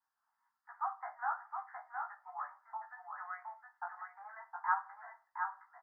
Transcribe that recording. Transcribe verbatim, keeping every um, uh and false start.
The book that most interests most boys told the story of Amos Alchemist.